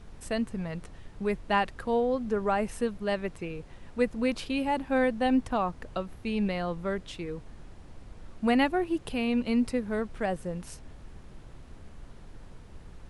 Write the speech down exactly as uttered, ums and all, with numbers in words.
sentiment, with that cold, derisive levity with which he had heard them talk of female virtue. Whenever he came into her presence,